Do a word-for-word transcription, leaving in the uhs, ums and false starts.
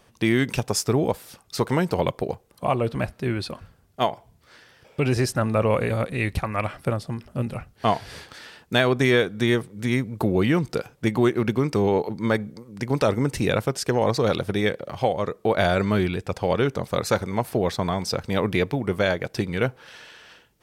Det är ju katastrof. Så kan man ju inte hålla på. Och alla utom ett i U S A. Ja. Och det sistnämnda då är, är ju Kanada, för den som undrar. Ja. Nej, och det, det, det går ju inte. Det går, och det, går inte att, med, det går inte att argumentera för att det ska vara så heller. För det har och är möjligt att ha det utanför. Särskilt när man får sådana ansökningar. Och det borde väga tyngre.